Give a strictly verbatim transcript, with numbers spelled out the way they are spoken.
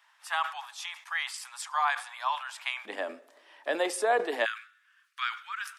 temple, the chief priests and the scribes and the elders came to him, and they said to him, "By what